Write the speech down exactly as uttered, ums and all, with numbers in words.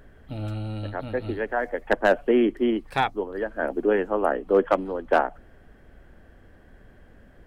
นะครับก็คือคล้ายๆกับ capacity ที่รวมระยะห่างไปด้วยเท่าไหร่โดยคำนวณจาก